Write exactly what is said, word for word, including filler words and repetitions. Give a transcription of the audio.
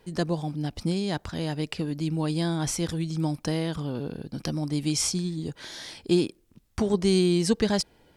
D'abord en apnée, après avec des moyens assez rudimentaires, euh, notamment des vessies. Et pour des opérations